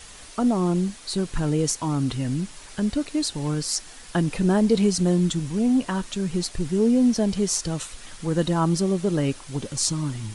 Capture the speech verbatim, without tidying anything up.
Anon Sir Pelleas armed him, and took his horse, and commanded his men to bring after his pavilions and his stuff where the Damsel of the Lake would assign.